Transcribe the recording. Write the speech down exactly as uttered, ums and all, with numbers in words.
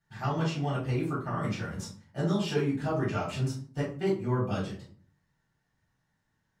how much you want to pay for car insurance, and they'll show you coverage options that fit your budget.